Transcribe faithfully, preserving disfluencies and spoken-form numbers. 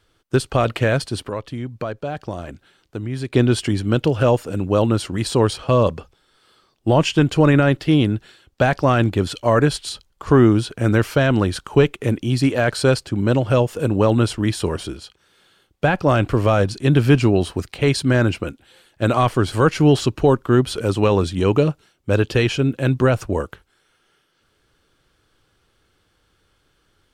This podcast is brought to you by Backline, the music industry's mental health and wellness resource hub. Launched in twenty nineteen, Backline gives artists, crews, and their families quick and easy access to mental health and wellness resources. Backline provides individuals with case management and offers virtual support groups as well as yoga, meditation, and breath work.